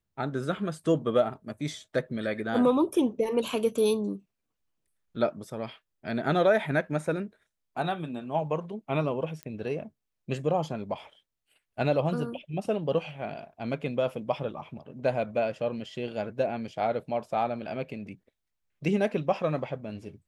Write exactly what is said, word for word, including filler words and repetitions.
عند الزحمة ستوب بقى، مفيش تكملة يا طب ما جدعان. ممكن تعمل حاجة تاني. لا بصراحة يعني أنا رايح هناك مثلا، أنا من النوع برضو، أنا لو بروح اسكندرية مش بروح عشان البحر. أنا لو هنزل اه. بحر مثلا بروح أماكن بقى في البحر الأحمر، دهب بقى، شرم الشيخ، غردقة، مش عارف، مرسى علم، الأماكن دي. دي هناك البحر أنا بحب أنزله.